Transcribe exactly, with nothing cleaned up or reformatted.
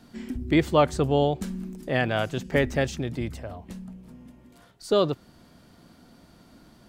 Be flexible and uh, just pay attention to detail. So the